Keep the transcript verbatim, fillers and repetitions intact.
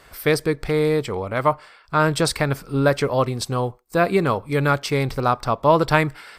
Facebook page or whatever, and just kind of let your audience know that, you know, you're not chained to the laptop all the time,